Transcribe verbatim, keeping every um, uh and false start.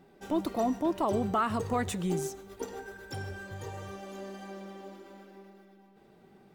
ponto com ponto a u barra português.